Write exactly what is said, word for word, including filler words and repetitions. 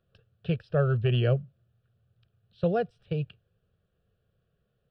Kickstarter video. So let's take